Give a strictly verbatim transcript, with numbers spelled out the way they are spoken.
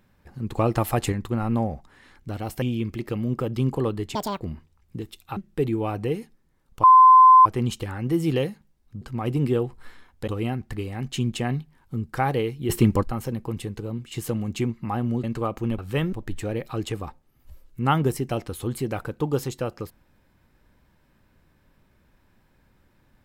într-o altă afacere, într-una nouă. Dar asta implică muncă dincolo de ce acum. Deci, am perioade, poate niște ani de zile, mai din greu, pe doi ani, trei ani, cinci ani, în care este important să ne concentrăm și să muncim mai mult pentru a pune avem pe picioare altceva. N-am găsit altă soluție, dacă tu găsești altă